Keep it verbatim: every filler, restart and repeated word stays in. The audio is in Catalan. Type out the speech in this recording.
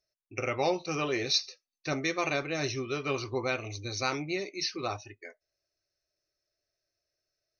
Revolta de l'Est també va rebre ajuda dels governs de Zàmbia i Sud-àfrica.